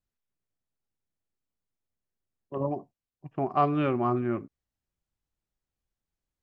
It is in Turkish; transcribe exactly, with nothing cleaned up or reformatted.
O zaman, o zaman anlıyorum, anlıyorum.